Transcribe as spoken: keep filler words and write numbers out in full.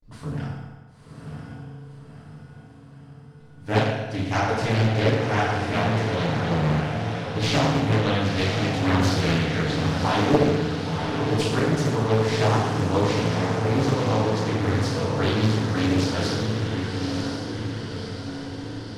for now. That decapitating dead craft of young children, the shocking headlines make me turn strangers on the highway. It springs of a road shock and emotion and waves of a public's ignorance of raised and greatest necessity.